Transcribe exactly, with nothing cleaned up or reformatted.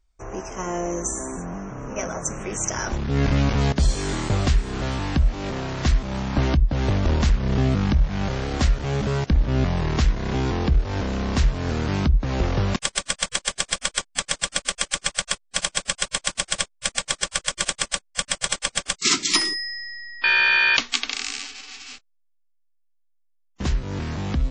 because I get lots of free stuff.